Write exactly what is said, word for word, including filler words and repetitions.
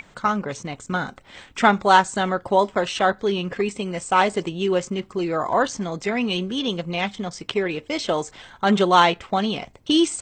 Congress next month. Trump last summer called for sharply increasing the size of the U S nuclear arsenal during a meeting of national security officials on July twentieth. He